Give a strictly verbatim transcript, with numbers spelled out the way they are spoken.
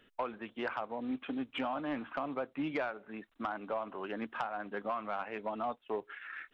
آلودگی هوا میتونه جان انسان و دیگر زیستمندان رو، یعنی پرندگان و حیوانات رو